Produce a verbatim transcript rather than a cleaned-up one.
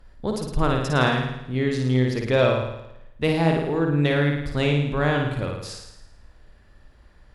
Once upon a time, years and years ago, they had ordinary plain brown coats.